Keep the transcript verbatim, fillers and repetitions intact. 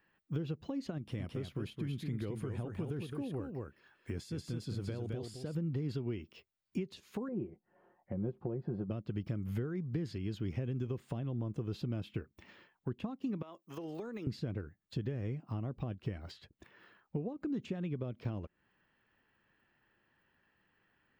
There's a place on campus, campus where, students where students can go for help, help with their schoolwork. schoolwork. The assistance is available seven days a week. It's free. And this place is about to become very busy as we head into the final month of the semester. We're talking about the Learning Center today on our podcast. Well, welcome to Chatting About College.